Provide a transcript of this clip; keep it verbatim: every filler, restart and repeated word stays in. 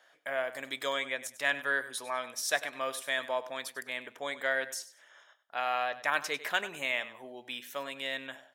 uh, going to be going against Denver, who's allowing the second most fan ball points per game to point guards. Uh, Dante Cunningham, who will be filling in